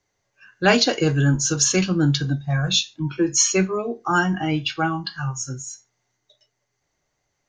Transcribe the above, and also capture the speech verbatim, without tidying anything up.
Later evidence of settlement in the parish includes several Iron Age roundhouses.